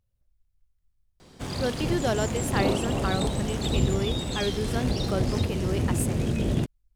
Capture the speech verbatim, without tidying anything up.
প্ৰতিটো দলতে চাৰিজন আৰম্ভণিৰ খেলুৱৈ আৰু দুজন বিকল্প খেলুৱৈ আছে।